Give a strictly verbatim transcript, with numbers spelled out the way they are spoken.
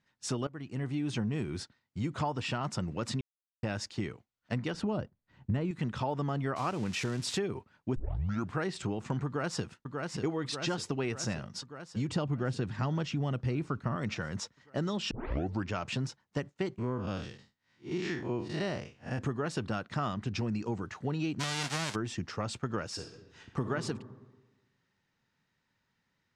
Celebrity interviews or news, you call the shots on what's in your podcast queue. And guess what? Now you can call them on your auto insurance too with your price tool from Progressive. Progressive. It works Progressive. just the way it sounds. You tell Progressive how much you want to pay for car insurance, and they'll show coverage options that fit your Hey, at Progressive dot com to join the over twenty-eight million drivers who trust Progressive. Progressive.